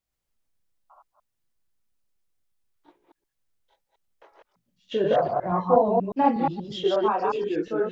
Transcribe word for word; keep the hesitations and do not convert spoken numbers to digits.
是的，然后那你平时的话，就是比如说